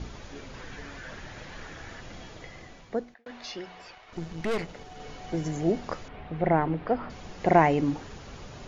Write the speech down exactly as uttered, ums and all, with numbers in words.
Подключить Сберзвук в рамках Prime.